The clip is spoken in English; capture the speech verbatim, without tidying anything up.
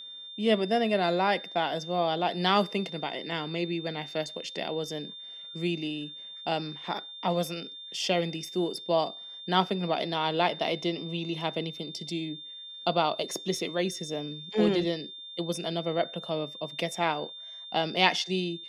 Yeah, but then again, I like that as well. I like now thinking about it now. Maybe when I first watched it, I wasn't really um ha- I wasn't sharing these thoughts, but now thinking about it now, I like that it didn't really have anything to do about explicit racism or Mm. didn't it wasn't another replica of, of Get Out. Um it actually